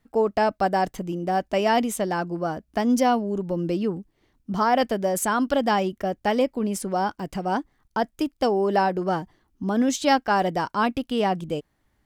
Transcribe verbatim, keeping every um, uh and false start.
Terracotta ಪದಾರ್ಥದಿಂದ ತಯಾರಿಸಲಾಗುವ ತಂಜಾವೂರು ಬೊಂಬೆಯು, ಭಾರತದ ಸಾಂಪ್ರದಾಯಿಕ ತಲೆಕುಣಿಸುವ ಅಥವಾ ಅತ್ತಿತ್ತ ಓಲಾಡುವ ಮನುಷ್ಯಾಕಾರದ ಆಟಿಕೆಯಾಗಿದೆ.